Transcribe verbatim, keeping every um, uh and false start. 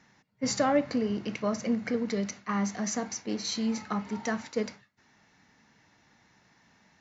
Historically, it was included as a subspecies of the tufted